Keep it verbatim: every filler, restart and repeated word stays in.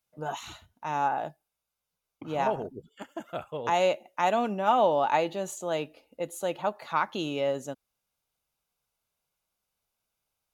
ugh, uh, yeah, oh, wow. I, I don't know. I just like, it's like how cocky he is. And